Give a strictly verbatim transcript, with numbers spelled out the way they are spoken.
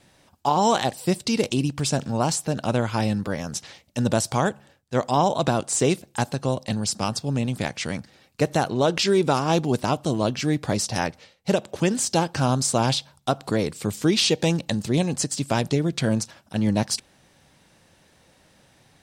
All at fifty to eighty percent less than other high-end brands. And the best part? They're all about safe, ethical, and responsible manufacturing. Get that luxury vibe without the luxury price tag. Hit up quince.com slash upgrade for free shipping and three sixty-five day returns on your next.